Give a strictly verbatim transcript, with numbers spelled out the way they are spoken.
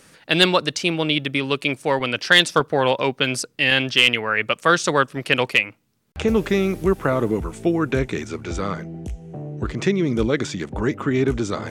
and then what the team will need to be looking for when the transfer portal opens in January. But first, a word from Kendall King. Kendall King, we're proud of over four decades of design. We're continuing the legacy of great creative design